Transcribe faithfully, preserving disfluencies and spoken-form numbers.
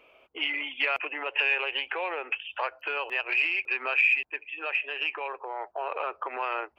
Il y a un peu du matériel agricole, un petit tracteur énergique, des machines, des petites machines agricoles comme un, comme un